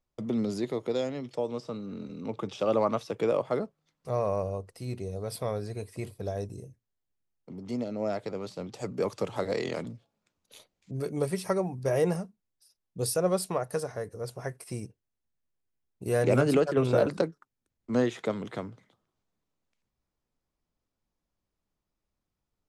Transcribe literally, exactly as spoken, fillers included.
بتحب المزيكا وكده يعني، بتقعد مثلا ممكن تشغلها مع نفسك كده او حاجه؟ اه آه، آه، كتير يعني، بسمع مزيكا كتير في العادي يعني. بتديني انواع كده مثلا، بتحب اكتر حاجه ايه يعني؟ ب... مفيش حاجة بعينها، بس انا بسمع كذا حاجة، بسمع حاجات كتير يعني. يعني انا دلوقتي لو مثلا سالتك، ماشي كمل كمل.